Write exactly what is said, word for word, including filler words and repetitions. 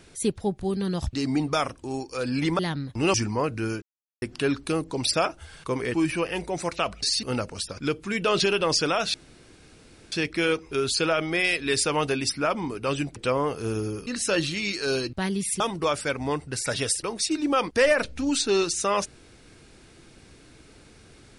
Ces propos n'honorent pas des minbars ou euh, l'imam non musulman de quelqu'un comme ça, comme une position inconfortable, si un apostat. Le plus dangereux dans cela, c'est que euh, cela met les savants de l'islam dans une temps. Euh, il s'agit, euh, l'imam doit faire montre de sagesse. Donc si l'imam perd tout ce sens